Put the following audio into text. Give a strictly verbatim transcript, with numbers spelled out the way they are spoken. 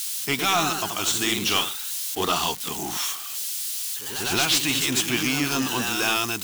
Egal ob als Nebenjob oder Hauptberuf. Lass dich inspirieren und lerne